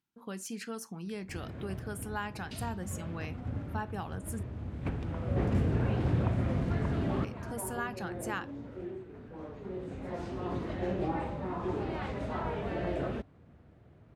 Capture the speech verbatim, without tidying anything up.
和汽车从业者对特斯拉涨价的行为发表了自己特斯拉涨价